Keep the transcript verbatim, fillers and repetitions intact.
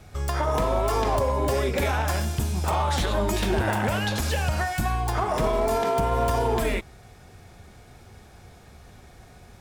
Oh, we got possum tonight. Good job, Grandma. Oh, we